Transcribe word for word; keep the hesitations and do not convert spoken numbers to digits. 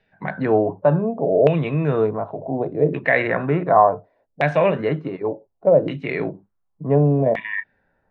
Mặc dù tính của những người mà phục vụ vị với chua cay thì ông biết rồi, đa số là dễ chịu, rất là dễ chịu, nhưng mà